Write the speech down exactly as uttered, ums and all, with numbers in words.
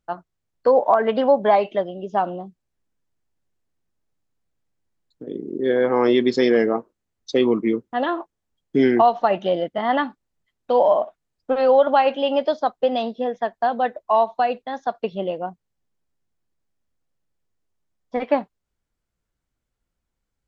तो ऑलरेडी वो ब्राइट लगेंगी सामने। ये हाँ, ये भी सही रहेगा। सही बोल रही हो। है ना। हम्म। ऑफ वाइट ले लेते हैं, है ना। तो प्योर वाइट लेंगे तो सब पे नहीं खेल सकता, बट ऑफ वाइट ना सब पे खेलेगा। ठीक है।